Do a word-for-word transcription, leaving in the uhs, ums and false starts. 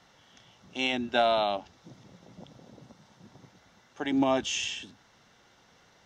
and uh, pretty much